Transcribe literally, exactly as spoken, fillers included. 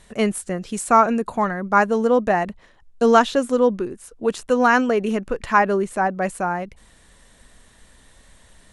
instant he saw in the corner, by the little bed, Elisha's little boots, which the landlady had put tidily side by side.